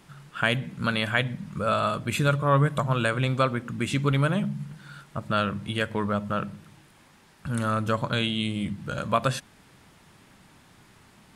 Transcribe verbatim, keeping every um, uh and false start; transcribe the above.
height মানে height বেশি দরকার হবে তখন লেভেলিং ভালভ একটু বেশি পরিমাণে আপনার ইয়া করবে, আপনার যখন এই বাতাস